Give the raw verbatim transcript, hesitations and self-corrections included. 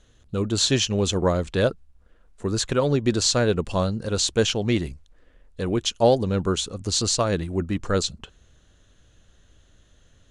No decision was arrived at, for this could only be decided upon at a special meeting, at which all the members of the society would be present.